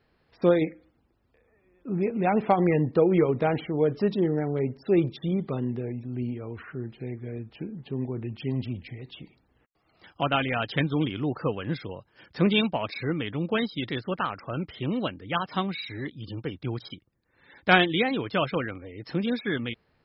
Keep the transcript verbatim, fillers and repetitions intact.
所以两两方面都有，但是我自己认为最基本的理由是这个中中国的经济崛起。澳大利亚前总理陆克文说，曾经保持美中关系这艘大船平稳的压舱石已经被丢弃。但黎安友教授认为，曾经是美